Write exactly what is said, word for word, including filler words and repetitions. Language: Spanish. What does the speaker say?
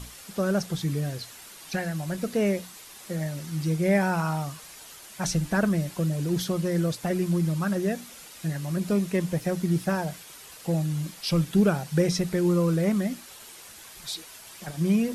todas las posibilidades. O sea, en el momento que eh, llegué a, a sentarme con el uso de los Tiling Window Manager, en el momento en que empecé a utilizar con soltura B S P W M, pues para mí